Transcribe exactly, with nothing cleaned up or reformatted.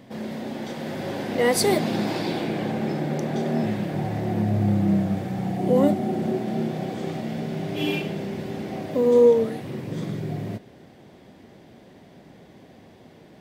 That's it. What? Oh.